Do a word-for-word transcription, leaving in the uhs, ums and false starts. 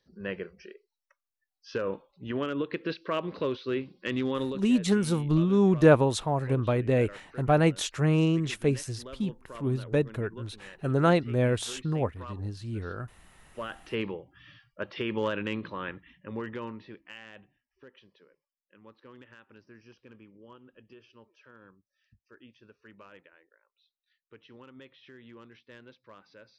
negative G. So you want to look at this problem closely, and you want to look Legions at of blue devils haunted him by day, and by night strange faces peeped through his bed curtains, and the nightmare snorted in his ear. Flat table, a table at an incline, and we're going to add friction to it. And what's going to happen is there's just going to be one additional term for each of the free body diagrams. But you want to make sure you understand this process,